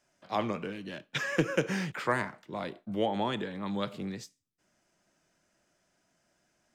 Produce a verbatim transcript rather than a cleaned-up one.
I'm not doing it. Crap, like, what am I doing? I'm working this